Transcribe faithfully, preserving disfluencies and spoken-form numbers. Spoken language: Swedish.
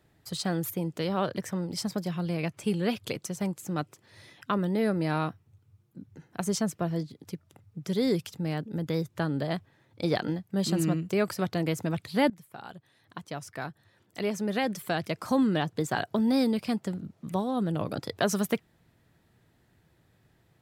så känns det inte, jag har liksom, det känns som att jag har legat tillräckligt. Så jag tänkte som att, ja men nu om jag, alltså det känns bara typ drygt med, med dejtande igen. Men det känns mm. som att det har också varit en grej som jag varit rädd för. Att jag ska, eller jag som är rädd för att jag kommer att bli så här, åh nej, nu kan jag inte vara med någon typ. Alltså fast det